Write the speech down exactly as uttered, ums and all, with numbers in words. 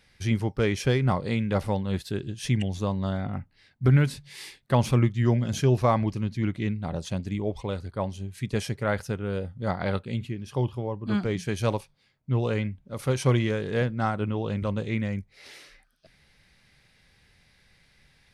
Zien voor P S V. Nou, één daarvan heeft uh, Simons dan uh, benut. Kans van Luc de Jong en Silva moeten natuurlijk in. Nou, dat zijn drie opgelegde kansen. Vitesse krijgt er uh, ja, eigenlijk eentje in de schoot geworpen door mm. P S V zelf. nul-een. Of, sorry, uh, na de nul-een dan de één-een.